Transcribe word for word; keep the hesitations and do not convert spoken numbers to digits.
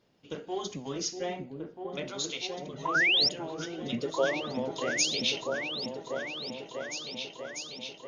proposed voice prank metro station interviewing with the call more train station.